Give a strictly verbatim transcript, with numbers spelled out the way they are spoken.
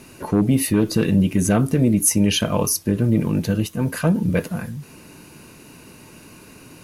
Jacobi führte in die gesamte medizinische Ausbildung den Unterricht am Krankenbett ein.